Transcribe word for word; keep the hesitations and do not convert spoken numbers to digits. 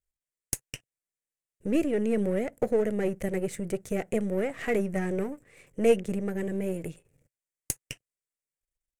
Mirioni ĩmwe ũhũre maita na gĩcunjĩ kĩa ĩmwe harĩ ithano nĩ ngiri magana merĩ.